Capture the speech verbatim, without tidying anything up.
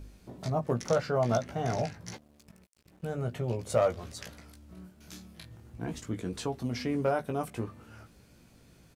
an upward pressure on that panel, and then the two outside ones. Next, we can tilt the machine back enough to